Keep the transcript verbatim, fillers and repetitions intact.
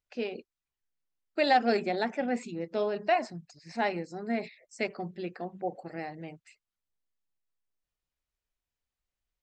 que pues la rodilla es la que recibe todo el peso. Entonces ahí es donde se complica un poco realmente.